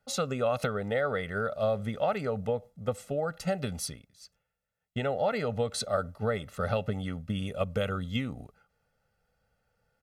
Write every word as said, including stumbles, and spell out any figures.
Also the author and narrator of the audiobook, The Four Tendencies. You know, audiobooks are great for helping you be a better you.